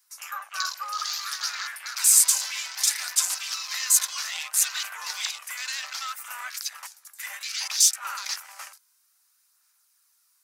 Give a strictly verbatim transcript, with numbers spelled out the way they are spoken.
Das ist Tobi, Digga, Tobi, der ist cool, ey, ziemlich groovy. Der, der immer fragt, wer die Jungs mag.